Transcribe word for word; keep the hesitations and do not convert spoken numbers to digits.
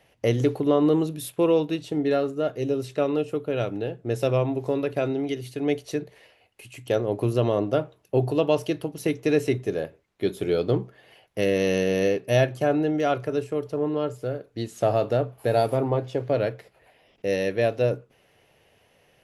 elde kullandığımız bir spor olduğu için biraz da el alışkanlığı çok önemli. Mesela ben bu konuda kendimi geliştirmek için küçükken okul zamanında okula basket topu sektire sektire götürüyordum. Ee, eğer kendim bir arkadaş ortamın varsa bir sahada beraber maç yaparak e, veya da